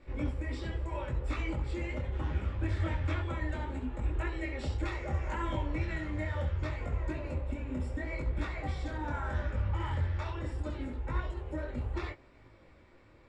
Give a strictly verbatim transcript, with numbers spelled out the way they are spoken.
You fishing for attention? Bitch, like I'm my loving. That nigga straight. I don't need a nail bait. Baby, can you stay patient? I'm always looking out for the